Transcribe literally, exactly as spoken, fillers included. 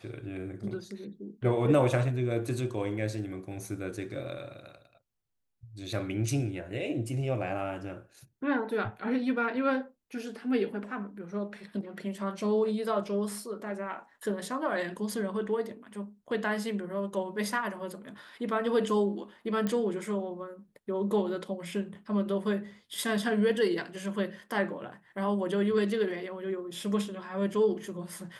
是的，就是是的，是的，是的。那我那我相信这个这只狗应该是你们公司的这个，就像明星一样，哎，你今天又来啦，这样。对啊，对啊，而且一般因为就是他们也会怕嘛，比如说平可能平常周一到周四，大家可能相对而言公司人会多一点嘛，就会担心，比如说狗被吓着或者怎么样，一般就会周五，一般周五就是我们有狗的同事，他们都会像像约着一样，就是会带狗来，然后我就因为这个原因，我就有时不时就还会周五去公司，